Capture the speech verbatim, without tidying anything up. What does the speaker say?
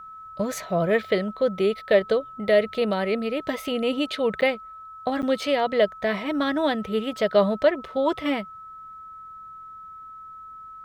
उस horror film को देखकर तो डर के मारे मेरे पसीने ही छूट गए और मुझे अब लगता है मानो अंधेरी जगहों पर भूत हैं।